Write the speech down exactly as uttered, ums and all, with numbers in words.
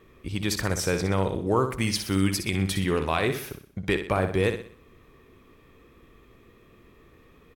he just kind of says, you know, work these foods into your life bit by bit.